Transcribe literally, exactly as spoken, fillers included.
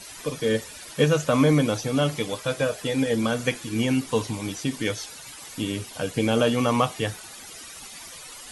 porque es hasta meme nacional que Oaxaca tiene más de quinientos municipios y al final hay una mafia.